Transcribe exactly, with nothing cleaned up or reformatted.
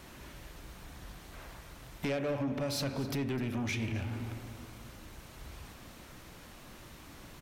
Et alors on passe à côté de l'Évangile.